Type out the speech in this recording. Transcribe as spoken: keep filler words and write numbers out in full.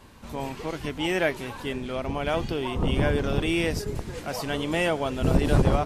Con Jorge Piedra, que es quien lo armó el auto, y, y Gaby Rodríguez, hace un año y medio cuando nos dieron de baja